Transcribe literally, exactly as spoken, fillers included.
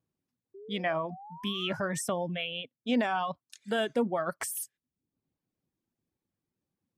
you know, be her soulmate, you know, the the works.